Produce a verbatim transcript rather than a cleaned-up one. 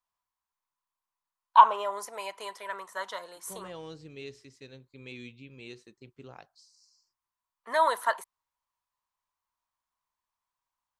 Amanhã, onze e meia, tem o treinamento da Jelly, sim. Como é onze e meia, sendo que meio-dia e meia você tem pilates? Não, eu falei...